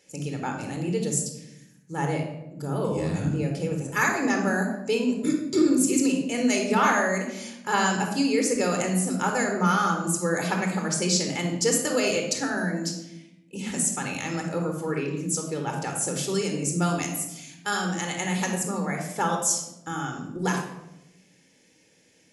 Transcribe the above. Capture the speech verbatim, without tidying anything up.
thinking about me, and I need to just let it go yeah. and be okay with this. I remember being, excuse me, in the yard um, a few years ago, and some other moms were having a conversation, and just the way it turned, yeah, it's funny. I'm like over forty, and you can still feel left out socially in these moments. Um, and, and I had this moment where I felt um, left